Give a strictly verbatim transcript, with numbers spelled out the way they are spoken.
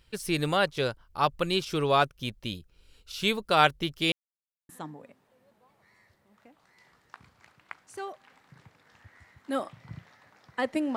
Cinema च अपनी शुरुआत कीती, Sivakarthikeyan somewhere. Okay. So, no, I think